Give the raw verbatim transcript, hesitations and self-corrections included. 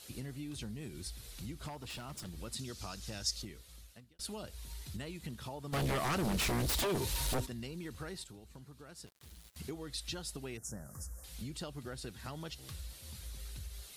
The interviews or news, you call the shots on what's in your podcast queue. And guess what? Now you can call them on your auto insurance too with the Name Your Price tool from Progressive. It works just the way it sounds. You tell Progressive how much